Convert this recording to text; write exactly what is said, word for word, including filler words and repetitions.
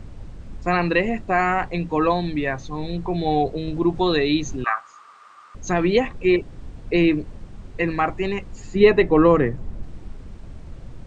San Andrés está en Colombia, son como un grupo de islas. ¿Sabías que eh, el mar tiene siete colores?